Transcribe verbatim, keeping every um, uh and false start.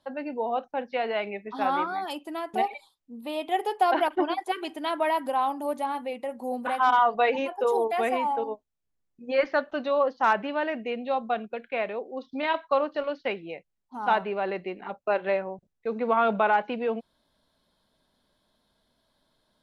पे कि बहुत खर्चे आ जाएंगे फिर शादी में। हाँ इतना तो, नहीं। वेटर तो तब रखो ना जब इतना बड़ा ग्राउंड हो जहाँ वेटर घूम रहा है हाँ घूम रहा है, वही ऐसा तो तो छोटा सा वही हो। तो ये सब तो जो शादी वाले दिन जो आप बनकट कह रहे हो उसमें आप करो, चलो सही है। हाँ। शादी वाले दिन आप कर रहे हो क्योंकि वहां बाराती भी होंगे।